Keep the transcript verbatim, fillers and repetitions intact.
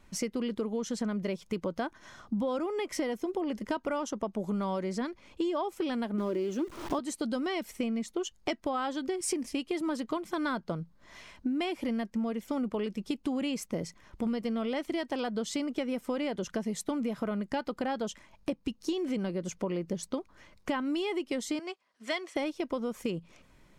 ή του λειτουργούσε σαν να μην τρέχει τίποτα, μπορούν να εξαιρεθούν πολιτικά πρόσωπα που γνώριζαν ή όφυλαν να γνωρίζουν ότι στον τομέα ευθύνης τους εποάζονται συνθήκες μαζικών θανάτων. Μέχρι να τιμωρηθούν οι πολιτικοί τουρίστες που με την ολέθρια ταλαντοσύνη και αδιαφορία τους καθιστούν διαχρονικά το κράτος επικίνδυνο για τους πολίτες του, καμία δικαιοσύνη δεν θα έχει αποδοθεί.